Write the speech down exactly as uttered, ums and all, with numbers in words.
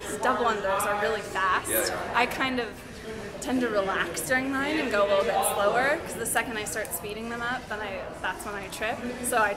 Double unders are really fast. Yeah. I kind of tend to relax during mine and go a little bit slower, because the second I start speeding them up, then I that's when I trip. So I